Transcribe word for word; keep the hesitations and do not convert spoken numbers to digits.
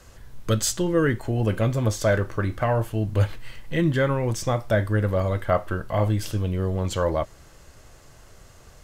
But still very cool. The guns on the side are pretty powerful, but in general, it's not that great of a helicopter. Obviously, the newer ones are a lot